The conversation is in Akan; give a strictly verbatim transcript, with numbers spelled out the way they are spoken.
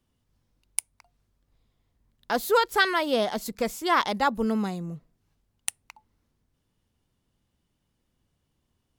Asuo Tana yɛ asukɛse a ɛda Bonoman mu.